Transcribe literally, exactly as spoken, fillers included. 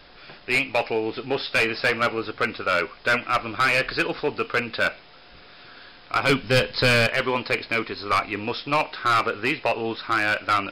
The ink bottles must stay the same level as the printer though. Don't have them higher because it will flood the printer. I hope that uh, everyone takes notice of that. You must not have these bottles higher than